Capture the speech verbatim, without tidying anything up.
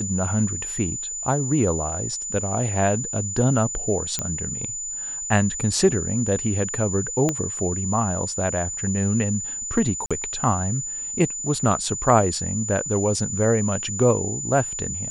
a hundred feet, I realized that I had a done-up horse under me, and considering that he had covered over forty miles that afternoon in pretty quick time, it was not surprising that there wasn't very much go left in him.